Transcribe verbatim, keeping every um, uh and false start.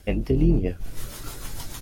Ende Linie.